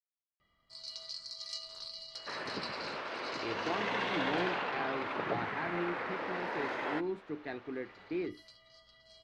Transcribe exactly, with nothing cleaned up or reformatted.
A quantity known as the Hamming thickness is used to calculate this.